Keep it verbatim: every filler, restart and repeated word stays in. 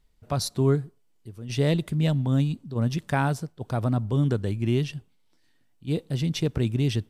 pastor evangélico e minha mãe, dona de casa, tocava na banda da igreja. E a gente ia para a igreja